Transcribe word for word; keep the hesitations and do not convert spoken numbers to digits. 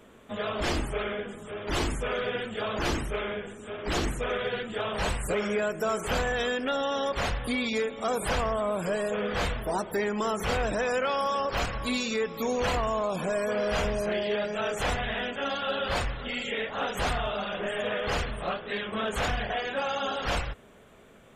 सैयदा ज़ैनब की ये अज़ा है, फातिमा ज़हरा की ये दुआ है। सैयदा ज़ैनब की ये अज़ा है, फातिमा ज़हरा